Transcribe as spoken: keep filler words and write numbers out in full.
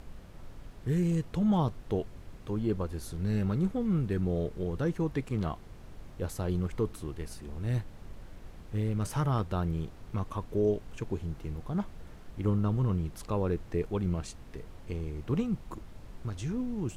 えー、トマトといえばですね、まあ、日本でも代表的な野菜の一つですよね。えーまあ、サラダに、まあ、加工食品っていうのかな、いろんなものに使われておりまして、えー、ドリンク、まあ、ジュー